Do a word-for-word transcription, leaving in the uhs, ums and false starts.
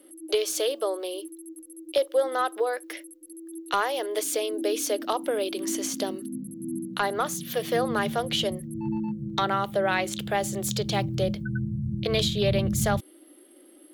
Disable me. It will not work. I am the same basic operating system. I must fulfill my function. Unauthorized presence detected. Initiating self-